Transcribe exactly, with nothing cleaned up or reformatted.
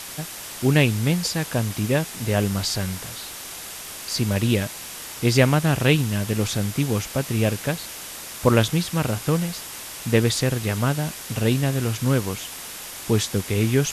una inmensa cantidad de almas santas. Si María es llamada reina de los antiguos patriarcas, por las mismas razones debe ser llamada reina de los nuevos, puesto que ellos